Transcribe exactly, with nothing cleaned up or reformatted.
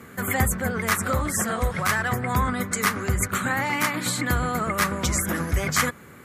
Fast, but let's go slow. What I don't wanna do is crash, no. Just know that you're